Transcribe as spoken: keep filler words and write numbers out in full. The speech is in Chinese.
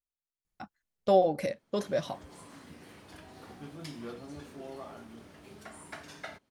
都 OK， 都特别好。